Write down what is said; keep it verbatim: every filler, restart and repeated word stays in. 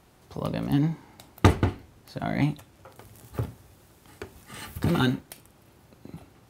plug them in. Sorry. Come on.